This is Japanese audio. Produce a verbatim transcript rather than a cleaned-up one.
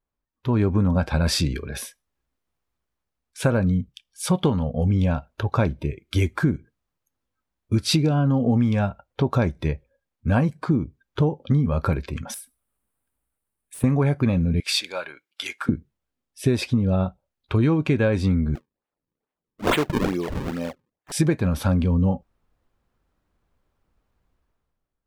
と呼ぶのが正しいようです。さらに、外のお宮と書いて外宮、内側のお宮と書いて内宮とに分かれています。せんごひゃくねんの歴史がある外宮、正式には豊受大神宮、無職宮を含めすべての産業の